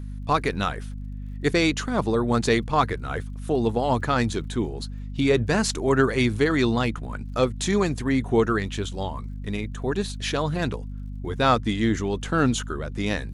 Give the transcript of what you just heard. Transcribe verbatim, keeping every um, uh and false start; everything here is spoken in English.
Pocket knife. If a traveler wants a pocket knife full of all kinds of tools, he had best order a very light one of two and three quarter inches long in a tortoise shell handle without the usual turn screw at the end.